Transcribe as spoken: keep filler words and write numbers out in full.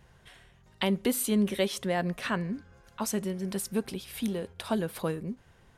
ein bisschen gerecht werden kann. Außerdem sind das wirklich viele tolle Folgen.